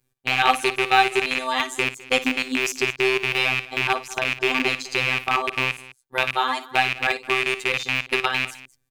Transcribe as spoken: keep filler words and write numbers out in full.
It also provides amino acids that can be used to soothe hair and help fight damage to hair follicles. Revive by Brightcore Nutrition combines